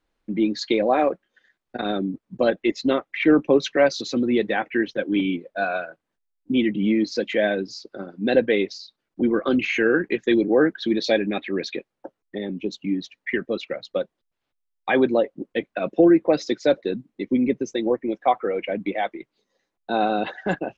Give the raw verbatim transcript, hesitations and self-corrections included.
being scale out. Um, but it's not pure Postgres. So some of the adapters that we uh, needed to use, such as uh, Metabase, we were unsure if they would work. So we decided not to risk it and just used pure Postgres. But I would like uh, pull requests accepted. If we can get this thing working with Cockroach, I'd be happy. Uh,